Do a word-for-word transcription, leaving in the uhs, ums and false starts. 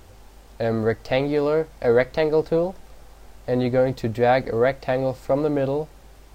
um, rectangular a rectangle tool, and you're going to drag a rectangle from the middle